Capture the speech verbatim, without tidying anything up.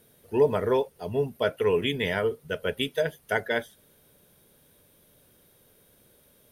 Color marró amb un patró lineal de petites taques.